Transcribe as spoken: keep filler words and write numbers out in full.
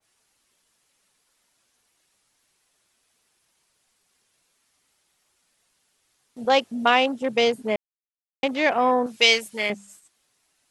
Like, mind your business. Mind your own business.